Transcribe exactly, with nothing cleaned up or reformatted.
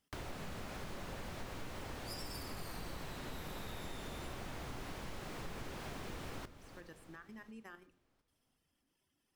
For just nine ninety-nine.